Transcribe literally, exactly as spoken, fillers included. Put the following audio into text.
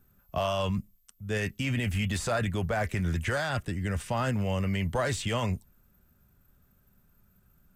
um, that even if you decide to go back into the draft, that you're going to find one. I mean, Bryce Young